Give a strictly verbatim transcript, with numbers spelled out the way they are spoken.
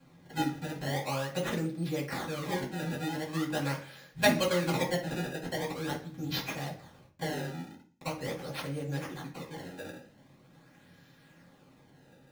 Tak potem matematyk niższe, potem proszę jedna z